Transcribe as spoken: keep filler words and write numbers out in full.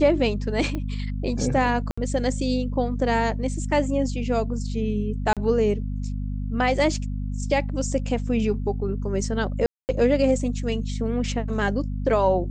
de evento, né? A gente é. tá começando a se encontrar nessas casinhas de jogos de tabuleiro. Mas acho que, já que você quer fugir um pouco do convencional, eu, eu joguei recentemente um chamado Troll.